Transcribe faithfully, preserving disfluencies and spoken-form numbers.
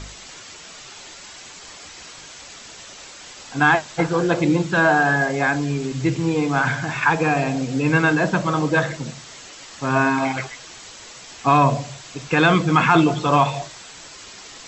انا عايز اقول لك ان انت يعني اديتني مع حاجه، يعني لان انا للاسف انا مدخن. ف اه الكلام في محله بصراحه.